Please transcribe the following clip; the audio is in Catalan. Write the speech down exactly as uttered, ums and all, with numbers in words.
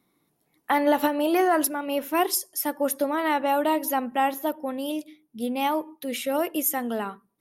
En la família dels mamífers s'acostumen a veure exemplars de conill, guineu, toixó i senglar.